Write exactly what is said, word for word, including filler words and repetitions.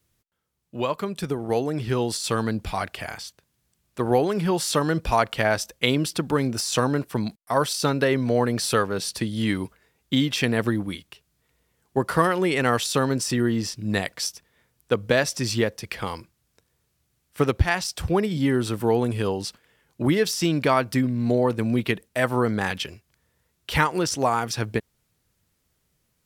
Welcome to the Rolling Hills Sermon Podcast. The Rolling Hills Sermon Podcast aims to bring the sermon from our Sunday morning service to you each and every week. We're currently in our sermon series, Next. The best is yet to come. For the past twenty years of Rolling Hills, we have seen God do more than we could ever imagine. Countless lives have been